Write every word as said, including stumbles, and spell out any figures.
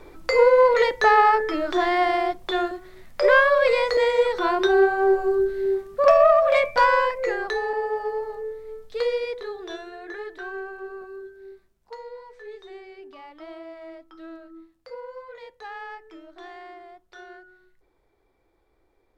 Pour les pâquerettes, lauriers et rameaux, pour les pâquereaux qui tournent le dos, confits et galettes, pour les pâquerettes.